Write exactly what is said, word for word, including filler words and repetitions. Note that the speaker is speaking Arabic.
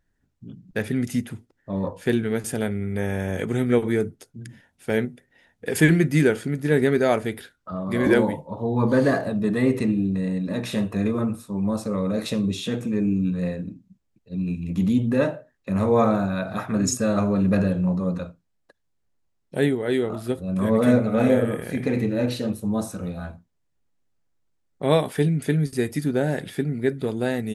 آه، فيلم تيتو، اه. فيلم مثلا آه، ابراهيم الابيض، فاهم؟ آه، فيلم الديلر، فيلم الديلر جامد قوي على فكره، آه، جامد هو قوي. هو بدأ بداية ال- الأكشن تقريبا في مصر، أو الأكشن بالشكل ال- الجديد ده كان هو أحمد مم. السقا، هو اللي بدأ الموضوع ده. ايوه ايوه يعني بالظبط، هو يعني غير كان غير اه فكرة الأكشن في مصر يعني. آه، فيلم فيلم زي تيتو ده، الفيلم بجد والله يعني